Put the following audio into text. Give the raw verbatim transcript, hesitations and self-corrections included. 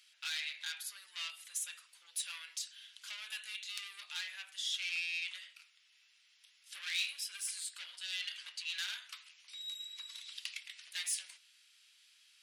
I absolutely love this like cool toned color that they do. I have the shade three, so this is Golden Medina. Nice and